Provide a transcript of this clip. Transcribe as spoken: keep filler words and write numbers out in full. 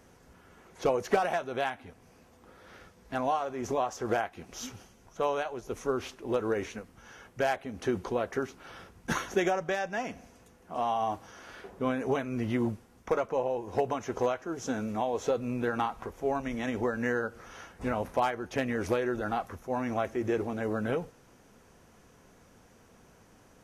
So it's got to have the vacuum. And a lot of these lost their vacuums. So that was the first alliteration of vacuum tube collectors. They got a bad name. Uh, when, when you put up a whole, whole bunch of collectors and all of a sudden they're not performing anywhere near, you know, five or ten years later, they're not performing like they did when they were new.